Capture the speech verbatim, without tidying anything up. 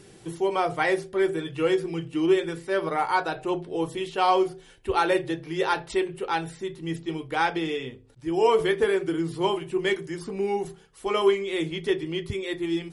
The former Vice President Joyce Mujuru and several other top officials to allegedly attempt to unseat Mister Mugabe. The war veterans resolved to make this move following a heated meeting at the